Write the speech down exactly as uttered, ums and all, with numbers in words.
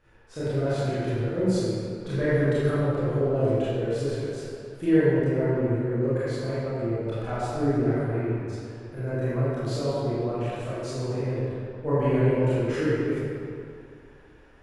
sent a messenger to their own city to beg them to come with their whole levy to their assistance, fearing that the army of Eurylochus might not be able to pass through the Acarnanians, and that they might themselves be obliged to fight single-handed, or be unable to retreat.